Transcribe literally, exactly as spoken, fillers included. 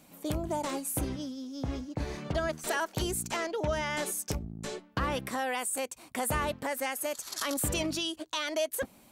everything that I see, north, south, east, and west. I caress it, 'cause I possess it. I'm stingy, and it's